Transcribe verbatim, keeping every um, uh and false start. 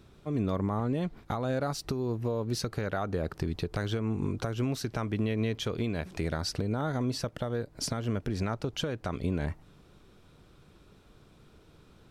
veľmi normálne, ale rastú vo vysokej radioaktivite, takže, takže musí tam byť nie, niečo iné v tých rastlinách a my sa práve snažíme prísť na to, čo je tam iné.